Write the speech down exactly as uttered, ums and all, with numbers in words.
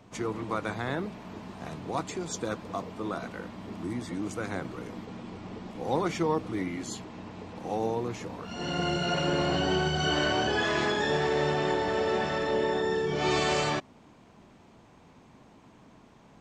Children by the hand, and watch your step up the ladder. Please use the handrail. All ashore, please. All ashore.